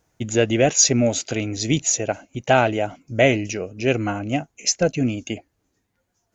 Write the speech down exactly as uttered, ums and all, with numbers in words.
Realizza diverse mostre in Svizzera, Italia, Belgio, Germania e Stati Uniti.